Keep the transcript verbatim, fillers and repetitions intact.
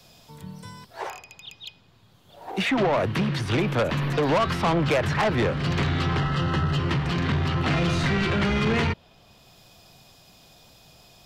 If you are a deep sleeper, the rock song gets heavier. I see a red